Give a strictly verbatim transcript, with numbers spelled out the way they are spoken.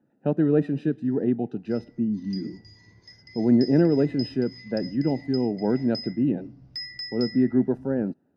Healthy relationships, you were able to just be you. But when you're in a relationship that you don't feel worthy enough to be in, whether it be a group of friends,